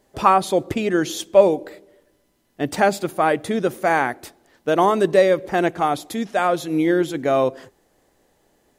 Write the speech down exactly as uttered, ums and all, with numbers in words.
Apostle Peter spoke and testified to the fact that on the day of Pentecost two thousand years ago,